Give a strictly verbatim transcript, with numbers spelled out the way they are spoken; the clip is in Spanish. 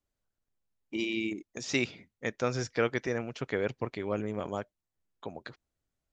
Y sí, entonces creo que tiene mucho que ver porque igual mi mamá como que